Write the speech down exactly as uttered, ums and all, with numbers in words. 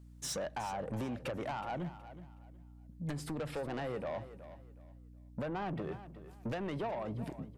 är vilka vi är. Den stora frågan är idag: vem är du? Vem är jag?